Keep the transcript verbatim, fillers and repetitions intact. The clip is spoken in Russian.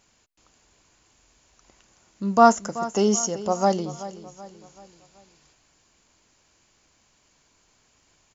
басков и таисия повалий